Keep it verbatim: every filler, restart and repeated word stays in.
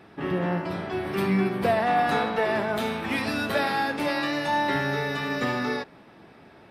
You bow down, you bow